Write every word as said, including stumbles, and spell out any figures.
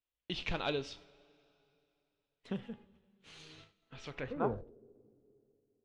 Ich kann alles. Das war gleich, ne?